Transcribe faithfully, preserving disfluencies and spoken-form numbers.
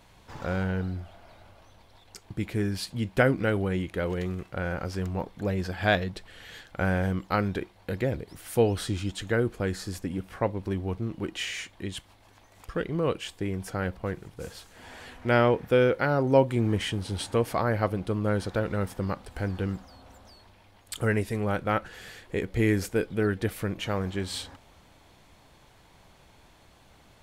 Um, because you don't know where you're going, uh, as in what lays ahead. Um, and again, it forces you to go places that you probably wouldn't, which is pretty much the entire point of this. Now, there are logging missions and stuff. I haven't done those. I don't know if they're map dependent or anything like that. It appears that there are different challenges